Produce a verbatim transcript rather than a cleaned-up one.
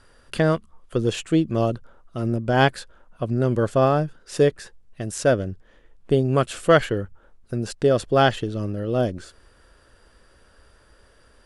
Count for the street mud on the backs of number five, six, and seven being much fresher than the stale splashes on their legs.